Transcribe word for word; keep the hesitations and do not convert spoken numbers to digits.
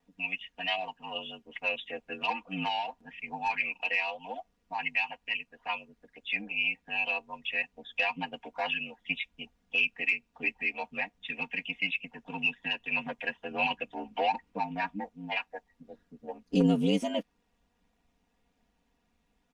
Новицата няма да продължат до следващия сезон, но да си говорим реално. Това ни бяха целите само да се качим и се радвам, че успяхме да покажем на всички хейтери, които имахме, че въпреки всичките трудности, които имахме през сезона като отбор, умяхме някак да стигнем. И навлизане